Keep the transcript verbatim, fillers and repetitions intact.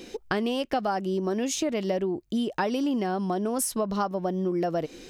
ಅನೇಕವಾಗಿ ಮನುಷ್ಯರೆಲ್ಲರೂ ಈ ಅಳಿಲಿನ ಮನೋಸ್ವಭಾವವನ್ನುಳ್ಳವರೇ.